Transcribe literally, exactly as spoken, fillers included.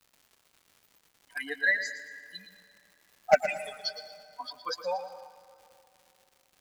Calle tres y al principio, por supuesto,